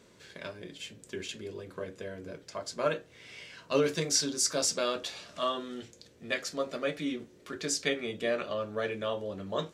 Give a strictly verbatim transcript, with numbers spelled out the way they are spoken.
Uh, it should, there should be a link right there that talks about it. Other things to discuss about. Um, next month I might be participating again on Write a Novel in a Month.